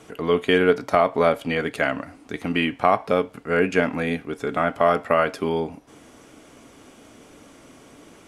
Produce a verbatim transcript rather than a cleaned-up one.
are located at the top left near the camera. They can be popped up very gently with an iPod pry tool.